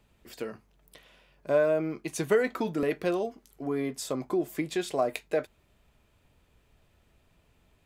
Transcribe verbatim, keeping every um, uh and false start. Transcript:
Drifter. Um, it's a very cool delay pedal with some cool features like tap